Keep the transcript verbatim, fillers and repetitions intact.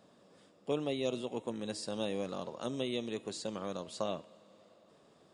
قل من يرزقكم من السماء والأرض أمن يملك السمع والأبصار